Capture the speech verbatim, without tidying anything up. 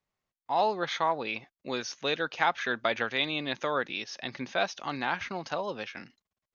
Al-Rishawi was later captured by Jordanian authorities and confessed on national television.